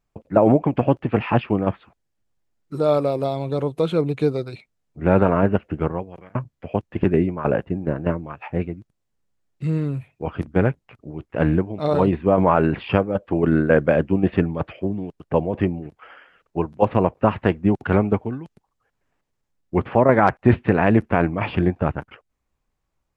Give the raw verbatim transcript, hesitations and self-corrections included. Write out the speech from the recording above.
لا، وممكن تحط في الحشو نفسه. لا لا لا، ما جربتهاش قبل كده دي. لا، ده انا عايزك تجربها بقى، تحط كده ايه معلقتين نعناع مع الحاجه دي، امم. واخد بالك، وتقلبهم اي. كويس بقى مع الشبت والبقدونس المطحون والطماطم والبصله بتاعتك دي والكلام ده كله، واتفرج على التيست العالي بتاع المحشي اللي انت هتاكله.